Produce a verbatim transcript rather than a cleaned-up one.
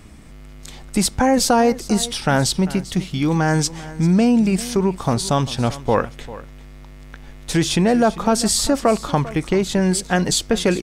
This parasite is transmitted to humans mainly through consumption of pork. Trichinella causes several complications and especially